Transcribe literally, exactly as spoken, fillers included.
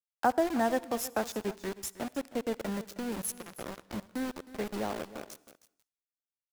Other medical specialty groups implicated in the Turing scandal include radiologists.